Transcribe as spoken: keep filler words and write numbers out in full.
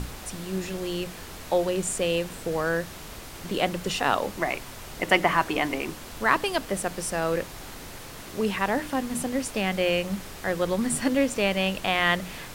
It's usually always saved for the end of the show. Right. It's like the happy ending. Wrapping up this episode, we had our fun misunderstanding, our little misunderstanding, and